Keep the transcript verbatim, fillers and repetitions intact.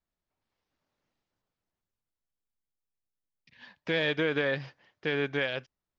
对对对对对对，